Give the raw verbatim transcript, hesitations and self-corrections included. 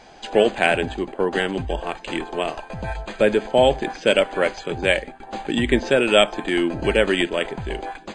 scroll pad into a programmable hotkey as well. By default, it's set up for expose, but you can set it up to do whatever you'd like it to.